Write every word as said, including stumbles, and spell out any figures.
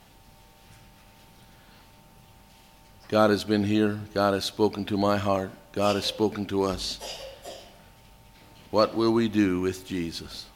God has been here. God has spoken to my heart. God has spoken to us. What will we do with Jesus?